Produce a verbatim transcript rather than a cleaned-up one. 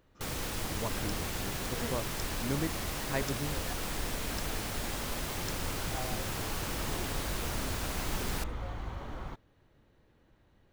ꯋꯥꯈꯜ ꯊꯣꯛꯄ ꯅꯨꯃꯤꯠ ꯍꯥꯏꯕꯗꯤ